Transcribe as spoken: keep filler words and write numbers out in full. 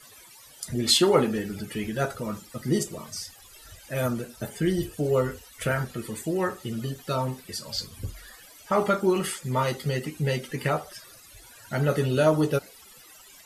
will surely be able to trigger that card at least once. And a three four trample for four in beatdown is awesome. Howlpack Wolf might make, make the cut. I'm not in love with that